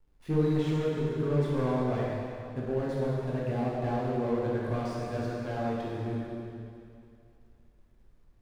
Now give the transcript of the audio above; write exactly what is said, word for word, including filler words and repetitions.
Feeling assured that the girls were all right, the boys went at a gallop down the road and across the desert valley to the